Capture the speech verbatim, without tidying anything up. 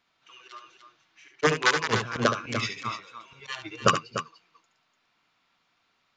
中国共产党历史上中央领导机构。